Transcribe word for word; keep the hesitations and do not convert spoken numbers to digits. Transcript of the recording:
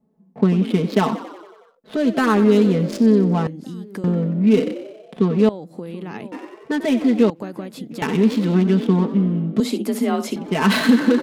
回学校，所以大约也是晚一个月左右回来。那这一次就有乖乖请假，因为系主任就说嗯不行，这次要请假